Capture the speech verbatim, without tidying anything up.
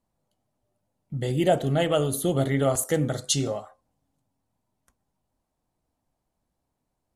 Begiratu nahi baduzu berriro azken bertsioa.